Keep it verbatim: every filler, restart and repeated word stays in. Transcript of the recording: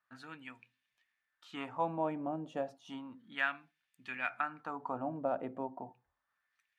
Amazonio, kie homoj manĝas ĝin jam de la antaŭkolomba epoko.